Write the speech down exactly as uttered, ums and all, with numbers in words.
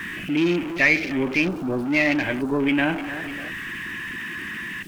clean, tight voting. Bosnia and Herzegovina